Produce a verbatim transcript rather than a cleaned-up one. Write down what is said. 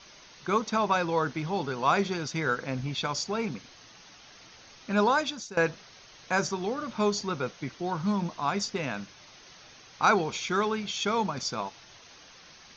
Go tell thy Lord, behold, Elijah is here, and he shall slay me. And Elijah said, As the Lord of hosts liveth, before whom I stand, I will surely show myself